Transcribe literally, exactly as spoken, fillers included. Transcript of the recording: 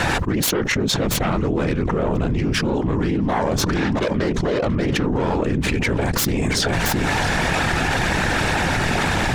researchers have found a way to grow an unusual marine mollusk that may play a major role in future vaccines.